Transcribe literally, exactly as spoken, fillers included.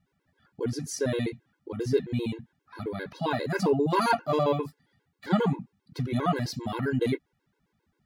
What does it say? What does it mean? How do I apply it? That's a lot of, kind of, to be honest, modern day